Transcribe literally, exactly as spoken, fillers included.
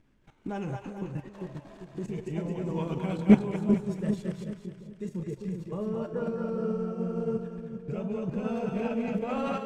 None of that. This is the only one. This will get you. Double cut,